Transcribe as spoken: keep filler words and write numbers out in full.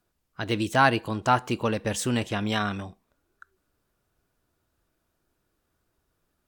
ad evitare i contatti con le persone che amiamo.